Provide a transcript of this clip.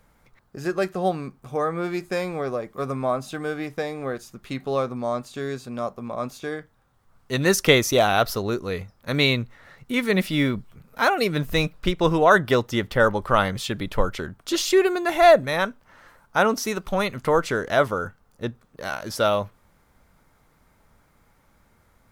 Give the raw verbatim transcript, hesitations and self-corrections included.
Is it like the whole horror movie thing where like, or the monster movie thing where it's the people are the monsters and not the monster? In this case, yeah, absolutely. I mean, even if you, I don't even think people who are guilty of terrible crimes should be tortured. Just shoot them in the head, man. I don't see the point of torture ever. It uh, so.